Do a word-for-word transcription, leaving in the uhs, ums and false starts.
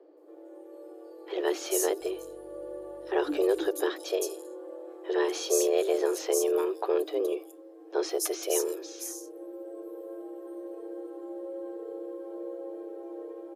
Elle va s'évader, alors qu'une autre partie va assimiler les enseignements contenus dans cette séance.